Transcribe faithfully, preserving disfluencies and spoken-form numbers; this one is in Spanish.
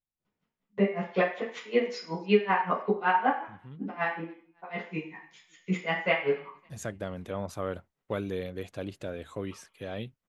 de dar clases, sí, en su vida ocupada, Ujú. va a, a ver si, si se hace algo. Exactamente, vamos a ver cuál de, de esta lista de hobbies que hay